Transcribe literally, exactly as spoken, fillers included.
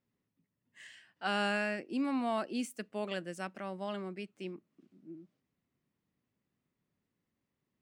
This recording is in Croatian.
Uh, imamo iste poglede, zapravo volimo biti